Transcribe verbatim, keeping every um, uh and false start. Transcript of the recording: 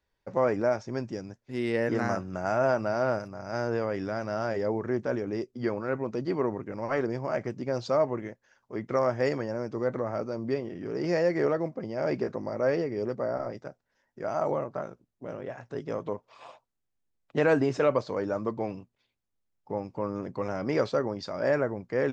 para bailar, ¿sí me entiendes? Y él Y el nada. man, nada, nada, nada de bailar, nada, y aburrido y tal. Y yo, le, y yo a uno le pregunté, "Chi, pero ¿por qué no baila?" Y me dijo, ah, es que estoy cansado porque hoy trabajé y mañana me toca trabajar también. Y yo le dije a ella que yo la acompañaba y que tomara a ella, que yo le pagaba y tal. Y yo, ah, bueno, tal, bueno, ya, hasta ahí quedó todo. Y Geraldine se la pasó bailando con, con, con, con las amigas, o sea, con Isabela, con Kelly